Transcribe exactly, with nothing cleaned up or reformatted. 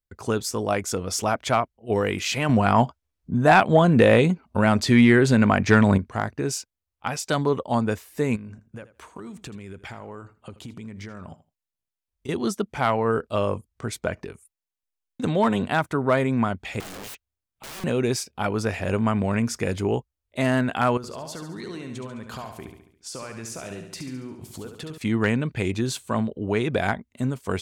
eclipse the likes of a Slapchop or a ShamWow, that one day, around two years into my journaling practice, I stumbled on the thing that proved to me the power of keeping a journal. It was the power of perspective. The morning after writing my page, I noticed I was ahead of my morning schedule, and I was also really enjoying the coffee. So I decided to flip to a few random pages from way back in the first